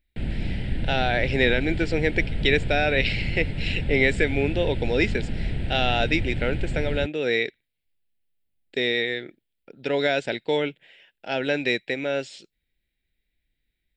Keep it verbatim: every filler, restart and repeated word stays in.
Uh, generalmente son gente que quiere estar eh, en ese mundo, o como dices, uh, literalmente están hablando de, de drogas, alcohol, hablan de temas